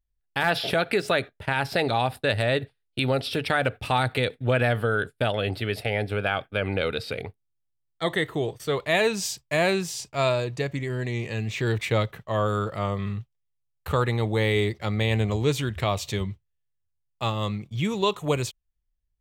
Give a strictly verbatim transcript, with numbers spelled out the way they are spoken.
As Chuck is like passing off the head, he wants to try to pocket whatever fell into his hands without them noticing. Okay, cool. So as as uh, Deputy Ernie and Sheriff Chuck are um, carting away a man in a lizard costume, um, you look what is